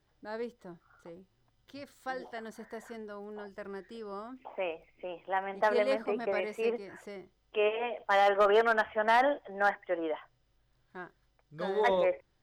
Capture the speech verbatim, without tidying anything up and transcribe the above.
¿Ha visto? Sí. Qué falta nos está haciendo un alternativo. Sí, sí, lamentablemente hay que decir que, sí. que para el gobierno nacional no es prioridad. Ah. No hubo,